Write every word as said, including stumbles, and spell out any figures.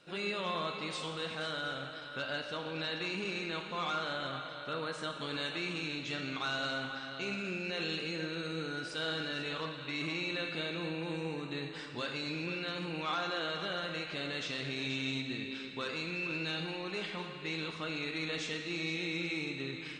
صبحا فأثرن به نقعا فوسطن به جمعا إن الإنسان لربه لكنود وإنه على ذلك لشهيد وإنه لحب الخير لشديد